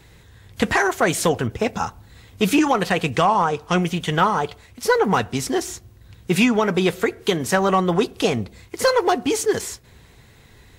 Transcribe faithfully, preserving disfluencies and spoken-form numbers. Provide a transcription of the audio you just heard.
To paraphrase Salt and Pepper, if you want to take a guy home with you tonight, it's none of my business. If you want to be a freak and sell it on the weekend, it's none of my business.